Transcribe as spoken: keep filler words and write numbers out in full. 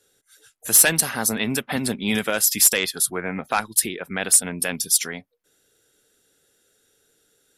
The center has an independent university status within the Faculty of Medicine and Dentistry.